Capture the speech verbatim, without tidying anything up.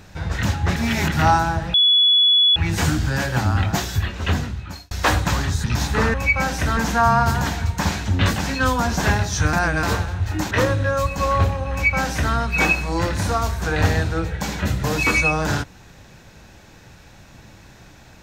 Vai me superar, pois se esteja passando, se não as deixará, e meu corpo passando, vou sofrendo, vou chorando.